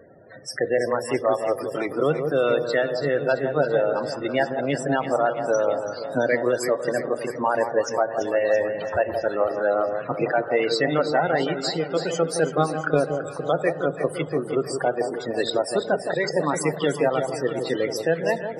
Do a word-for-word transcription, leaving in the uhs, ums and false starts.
Scădere masivă a profitului brut, ceea ce, într-adevăr, am subliniat că nu este neapărat în regulă să obținem profit mare pe spatele tarifelor aplicate ieșenilor, dar aici totuși observăm că, cu toate că profitul brut scade cu cincizeci la sută, crește masiv cheltuiala cu serviciile externe,